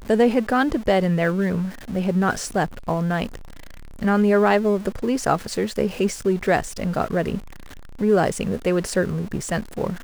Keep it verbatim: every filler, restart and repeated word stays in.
Though they had gone to bed in their room, they had not slept all night, and on the arrival of the police officers they hastily dressed and got ready, realizing that they would certainly be sent for.